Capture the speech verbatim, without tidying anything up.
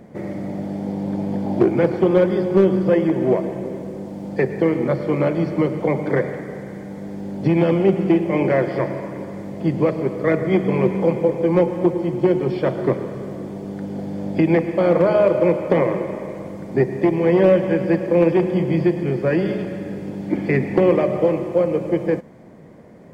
Le nationalisme zaïrois est un nationalisme concret, dynamique et engageant, qui doit se traduire dans le comportement quotidien de chacun. Il n'est pas rare d'entendre des témoignages des étrangers qui visitent le Zaïre et dont la bonne foi ne peut être